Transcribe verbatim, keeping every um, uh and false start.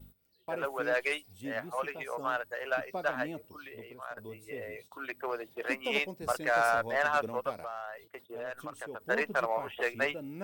la wadaagay xoolihii oo maaragtay ilaa intaha kulli ay maaragtay kulli ka wada jiran yihiin marka meelahaas oo dhan baa ka jiraan marka tarintan waa u sheegnay